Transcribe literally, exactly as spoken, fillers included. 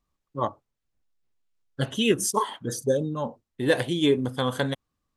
اه اكيد صح، بس لانه لا، هي مثلا خلينا